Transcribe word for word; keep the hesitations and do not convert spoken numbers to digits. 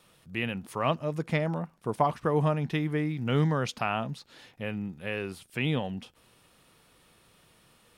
been in front of the camera for Fox Pro Hunting T V numerous times and has filmed